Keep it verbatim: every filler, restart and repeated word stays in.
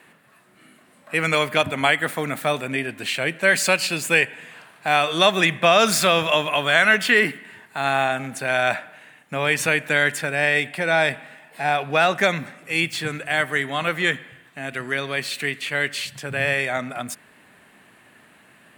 Even though I've got the microphone, I felt I needed to shout there. Such is the uh, lovely buzz of, of, of energy and uh, noise out there today. Could I uh, welcome each and every one of you uh, to Railway Street Church today. And, and